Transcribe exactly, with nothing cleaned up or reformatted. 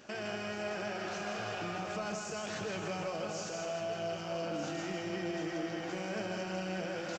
نفس صخر ورا سر